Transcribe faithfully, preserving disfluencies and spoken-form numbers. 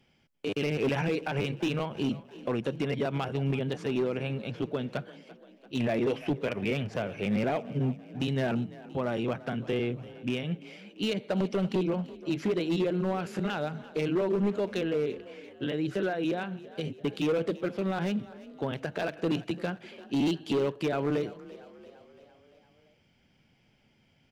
Él es, él es argentino y ahorita tiene ya más de un millón de seguidores en, en su cuenta y le ha ido súper bien, ¿sabes? Genera un dinero por ahí bastante bien y está muy tranquilo y fíjate, y él no hace nada, es lo único que le, le dice la I A, este, quiero este personaje con estas características y quiero que hable